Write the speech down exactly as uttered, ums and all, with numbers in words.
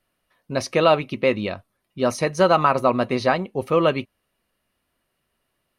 Nasqué la Viquipèdia, i el setze de març del mateix any ho féu la Viquipèdia.